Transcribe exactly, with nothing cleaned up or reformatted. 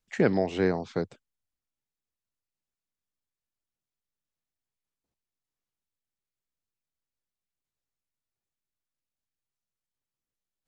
Tu aimes manger en fait.